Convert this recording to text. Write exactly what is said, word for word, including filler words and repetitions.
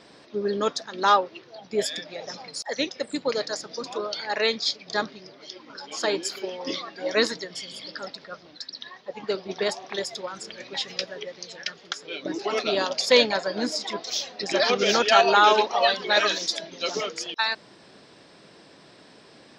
we will not allow this to be a dumping site. I think the people that are supposed to arrange dumping sites for the residents is the county government. I think they will be best placed to answer the question whether there is a dumping site. But what we are saying as an institute is that we will not allow our environment to be a dumping site.